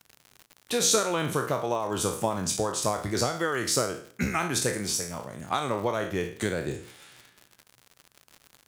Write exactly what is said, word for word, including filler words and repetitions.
just settle in for a couple hours of fun and sports talk because I'm very excited. I'm just taking this thing out right now. I don't know what I did. Good idea.